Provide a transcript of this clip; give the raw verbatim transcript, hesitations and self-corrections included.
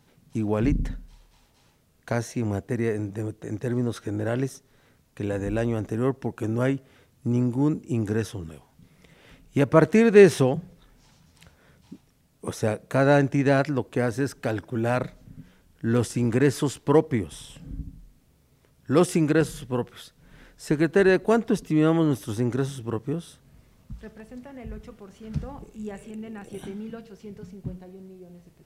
igualita, casi en materia, en, en términos generales, que la del año anterior, porque no hay ningún ingreso nuevo. Y a partir de eso, o sea, cada entidad lo que hace es calcular los ingresos propios, los ingresos propios. Secretaria, ¿cuánto estimamos nuestros ingresos propios? Representan el ocho por ciento y ascienden a siete mil ochocientos cincuenta y un millones de pesos.